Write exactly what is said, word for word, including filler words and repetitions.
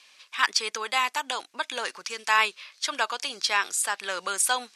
hạn chế tối đa tác động bất lợi của thiên tai, trong đó có tình trạng sạt lở bờ sông,